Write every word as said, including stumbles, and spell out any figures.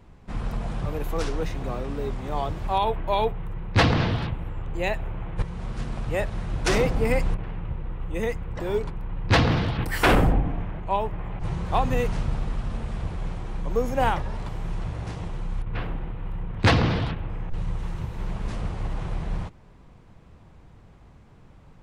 I'm going to follow the Russian guy who'll lead me on. Oh, oh. Yeah. Yeah. You hit, you hit. You hit, dude. Oh. I'm hit. I'm moving out.